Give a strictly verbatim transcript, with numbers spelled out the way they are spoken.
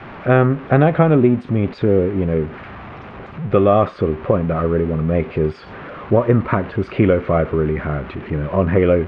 Um, and that kind of leads me to, you know, the last sort of point that I really want to make is what impact has Kilo five really had, you know, on Halo